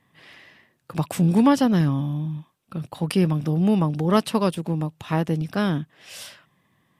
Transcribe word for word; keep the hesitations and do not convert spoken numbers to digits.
막 궁금하잖아요. 거기에 막 너무 막 몰아쳐가지고 막 봐야 되니까